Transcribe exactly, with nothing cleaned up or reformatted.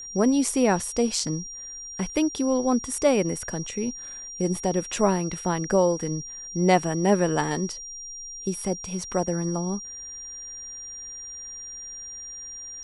When you see our station, I think you will want to stay in this country instead of trying to find gold in Never Never Land," he said to his brother-in-law.